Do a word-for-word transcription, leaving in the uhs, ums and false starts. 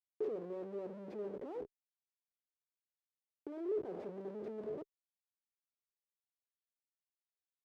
ചെറിയുള്ളി ചേർത്ത് മൂന്ന് പച്ചമുളക് ചേർത്ത്